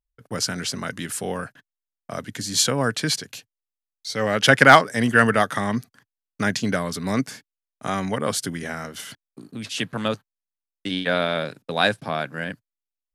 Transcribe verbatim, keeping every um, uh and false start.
Wes Anderson might be for, uh, because he's so artistic. So uh, check it out, any grammar dot com, nineteen dollars a month. Um, what else do we have? We should promote the uh, the live pod, right?